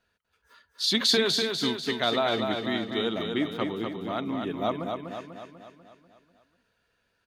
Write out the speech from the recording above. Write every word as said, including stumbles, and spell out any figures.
Sixers του και καλά εμ βι πι του Embiid, φαβορί του Μάνου, γελάμε.